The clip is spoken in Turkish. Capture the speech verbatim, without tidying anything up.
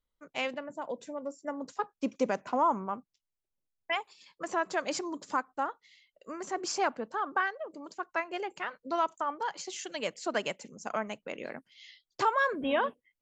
Evde mesela oturma odasıyla mutfak dip dibe, tamam mı? Ve mesela atıyorum eşim mutfakta mesela bir şey yapıyor, tamam, ben diyorum ki mutfaktan gelirken dolaptan da işte şunu getir, soda getir mesela, örnek veriyorum. Tamam diyor.